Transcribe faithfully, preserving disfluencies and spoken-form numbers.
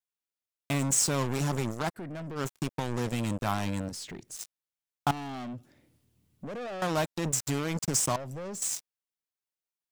And so we have a record number of people living and dying in the streets. Um, what are our electeds doing to solve this?